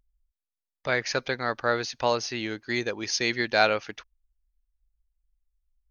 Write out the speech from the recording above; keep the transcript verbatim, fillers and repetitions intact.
By accepting our privacy policy, you agree that we save your data for